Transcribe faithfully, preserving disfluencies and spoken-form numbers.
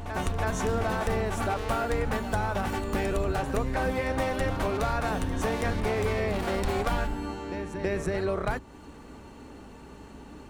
La ciudad está pavimentada, pero las trocas vienen empolvadas, señal que vienen y van desde, desde los ranchos.